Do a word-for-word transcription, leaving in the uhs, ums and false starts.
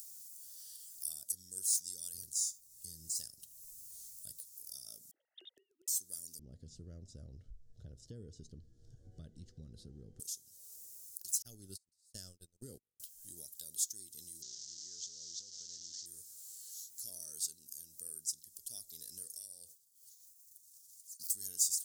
uh, immerse the audience in sound, like uh, surround them like a surround sound kind of stereo system, but each one is a real person. It's how we listen to sound in the real world. You walk down the street and you, your ears are always open and you hear cars and, and birds and people talking, and they're all three hundred sixty